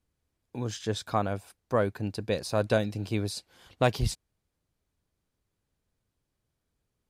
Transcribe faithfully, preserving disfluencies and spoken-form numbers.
was just kind of broken to bits. I don't think he was like he's